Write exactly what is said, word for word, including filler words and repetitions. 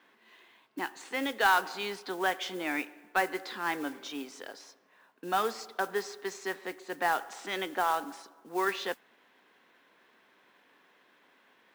Now, synagogues used a lectionary by the time of Jesus. Most of the specifics about synagogues' worship